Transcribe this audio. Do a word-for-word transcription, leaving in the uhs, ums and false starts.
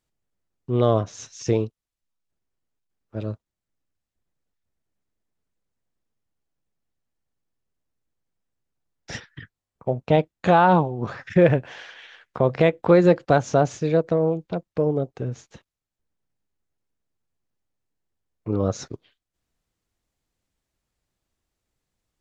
Nossa, sim. Era... Qualquer carro, qualquer coisa que passasse, você já tava um tapão na testa. Nossa,